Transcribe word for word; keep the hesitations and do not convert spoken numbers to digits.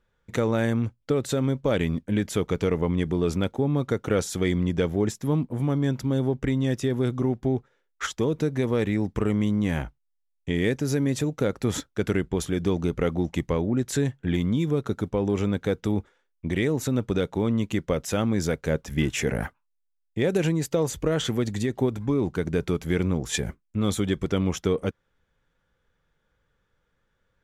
Николаем тот самый парень, лицо которого мне было знакомо как раз своим недовольством в момент моего принятия в их группу, что-то говорил про меня. И это заметил кактус, который после долгой прогулки по улице, лениво, как и положено коту, грелся на подоконнике под самый закат вечера. Я даже не стал спрашивать, где кот был, когда тот вернулся. Но судя по тому, что...